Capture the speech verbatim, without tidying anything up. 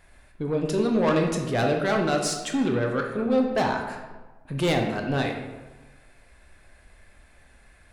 We went in the morning to gather ground nuts to the river and went back again that night.